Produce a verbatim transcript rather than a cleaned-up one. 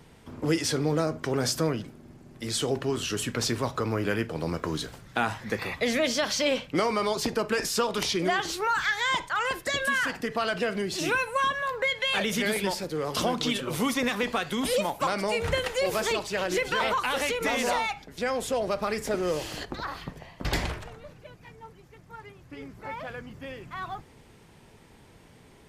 Oui, seulement là, pour l'instant, il... il se repose. Je suis passé voir comment il allait pendant ma pause. Ah, d'accord. Je vais le chercher. Non, maman, s'il te plaît, sors de chez nous. Lâche-moi, arrête, enlève tes mains. Tu sais que t'es pas la bienvenue ici. Je veux voir mon bébé. Allez-y doucement. Ça dehors. Tranquille, vous énervez pas, doucement. Maman, on va fric. sortir, allez, viens. Arrêtez là. Viens, on sort, on va parler de ça dehors. Ah. C'est une vraie calamité.